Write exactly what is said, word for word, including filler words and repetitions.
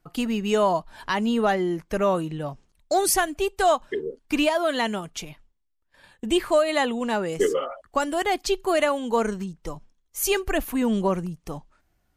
Aquí vivió Aníbal Troilo, un santito criado en la noche. Dijo él alguna vez, cuando era chico era un gordito, siempre fui un gordito.